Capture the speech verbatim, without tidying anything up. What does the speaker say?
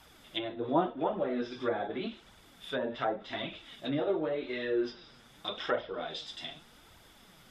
And the one, one way is the gravity-fed type tank, and the other way is a pressurized tank.